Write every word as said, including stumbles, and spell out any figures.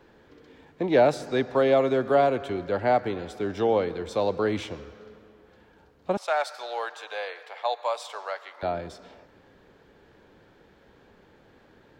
And yes, they pray out of their gratitude, their happiness, their joy, their celebration. Let us ask the Lord today to help us to recognize